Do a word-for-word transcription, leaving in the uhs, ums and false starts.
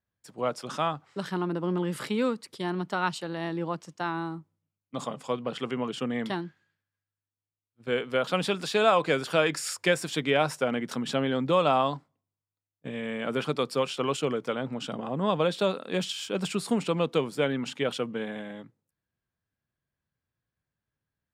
סיפורי הצלחה. לכן לא מדברים על רווחיות, כי אין מטרה של לראות את ה... נכון, לפחות בשלבים הראשוניים. כן. ו- ועכשיו נשאלת את השאלה, אוקיי, אז יש לך איקס כסף שגייסת, נגיד חמישה מיליון דולר, אז יש לך את ההוצאות שאתה לא שולט עליהן, כמו שאמרנו, אבל יש, יש איזשהו סכום שאתה אומר, טוב, זה אני משקיע עכשיו ב...